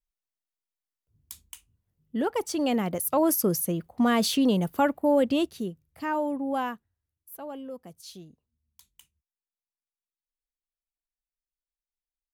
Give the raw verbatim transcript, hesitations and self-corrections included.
Lokacin yana da tsawo sosai kuma shi ne na farko da yake kawo ruwa tsawon lokaci.